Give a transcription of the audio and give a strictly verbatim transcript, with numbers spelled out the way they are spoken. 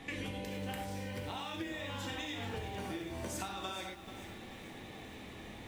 아멘. 주님 사막